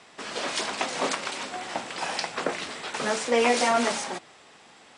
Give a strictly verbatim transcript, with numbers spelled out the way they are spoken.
Let's lay her down this way.